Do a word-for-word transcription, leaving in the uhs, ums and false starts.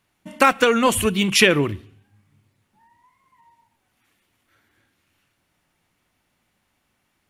Tatăl nostru din ceruri.